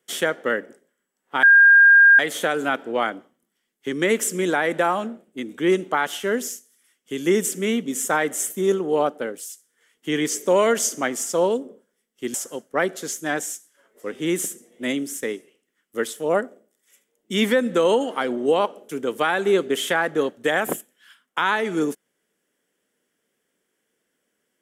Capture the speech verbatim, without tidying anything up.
shepherd, I, I shall not want. He makes me lie down in green pastures. He leads me beside still waters. He restores my soul. He leads of righteousness for his name's sake. Verse four, even though I walk through the valley of the shadow of death, I will